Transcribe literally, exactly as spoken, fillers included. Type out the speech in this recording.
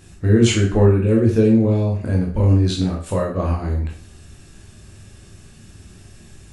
Bears reported everything well, and the pony's not far behind.